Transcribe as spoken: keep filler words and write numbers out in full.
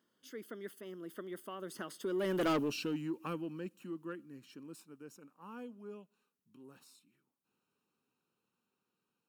Tree from your family, from your father's house to a land that I will show you. I will make you a great nation. Listen to this. And I will bless you.